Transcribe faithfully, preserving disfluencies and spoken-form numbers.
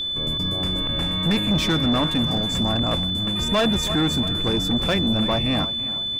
Making sure the mounting holes line up, slide the screws into place and tighten them by hand.